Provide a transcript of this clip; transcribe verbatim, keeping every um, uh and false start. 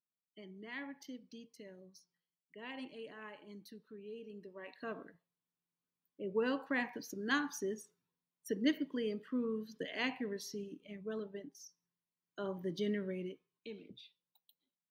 and narrative details guiding A I into creating the right cover. A well-crafted synopsis significantly improves the accuracy and relevance of the generated image.